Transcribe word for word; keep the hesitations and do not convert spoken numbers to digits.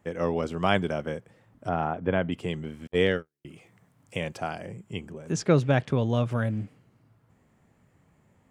it or was reminded of it, uh, then I became very anti-England. This goes back to a Lovren